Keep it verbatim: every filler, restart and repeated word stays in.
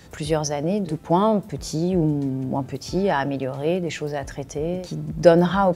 Plusieurs années de points, petits ou moins petits, à améliorer, des choses à traiter, qui donnera